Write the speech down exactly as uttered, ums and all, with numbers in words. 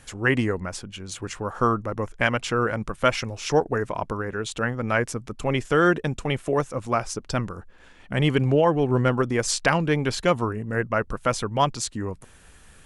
radio messages which were heard by both amateur and professional shortwave operators during the nights of the twenty-third and twenty-fourth of last September, and even more will remember the astounding discovery made by Professor Montesquieu of